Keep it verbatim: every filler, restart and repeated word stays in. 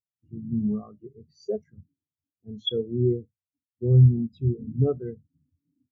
numerology, et cetera. And so we're going into another